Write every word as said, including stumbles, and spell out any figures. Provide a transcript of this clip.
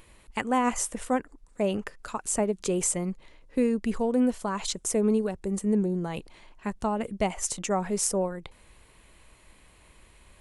At last, the front rank caught sight of Jason, who, beholding the flash of so many weapons in the moonlight, had thought it best to draw his sword.